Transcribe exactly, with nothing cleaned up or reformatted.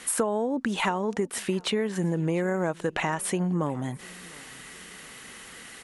Soul beheld its features in the mirror of the passing moment.